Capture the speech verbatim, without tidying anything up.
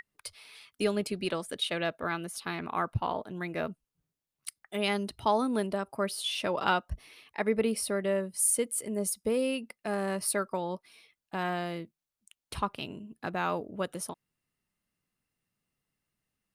The only two Beatles that showed up around this time are Paul and Ringo. And Paul and Linda, of course, show up. Everybody sort of sits in this big uh, circle uh, talking about what this